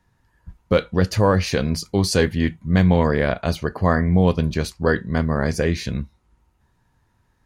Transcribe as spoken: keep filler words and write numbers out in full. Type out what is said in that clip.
But rhetoricians also viewed memoria as requiring more than just rote memorization.